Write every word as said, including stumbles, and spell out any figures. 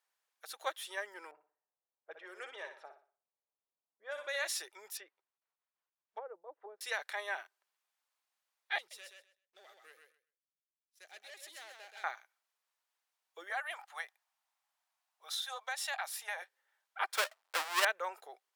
Asukwatua nwunu aduonu mmiɛnsa. Wiem bɛyɛ hye nti bɔɔlo bɔfo nti akan a ɛnkyɛ na wabrɛ. Sɛ adeɛ si ada a owiare mpoe. Osuo bɛhyɛ aseɛ atɔ awia dɔnko.